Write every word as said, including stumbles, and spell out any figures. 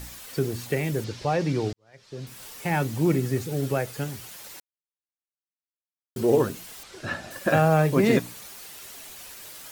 to the standard to play the All Blacks, and how good is this All Black team? Boring. Uh, yeah.